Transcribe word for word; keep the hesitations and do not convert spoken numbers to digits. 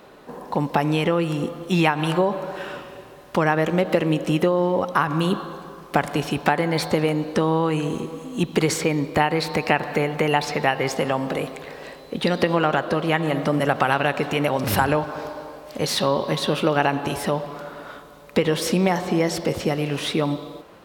compañero y, y amigo, por haberme permitido a mí participar en este evento y, y presentar este cartel de las edades del hombre. Yo no tengo la oratoria ni el don de la palabra que tiene Gonzalo, eso, eso os lo garantizo, pero sí me hacía especial ilusión